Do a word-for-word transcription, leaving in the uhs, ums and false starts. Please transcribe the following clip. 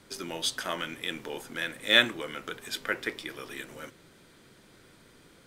is the most common in both men and women, but is particularly in women.